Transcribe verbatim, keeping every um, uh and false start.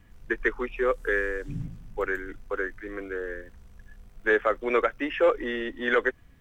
de este juicio eh, por el por el crimen de, de Facundo Castillo, y, y lo que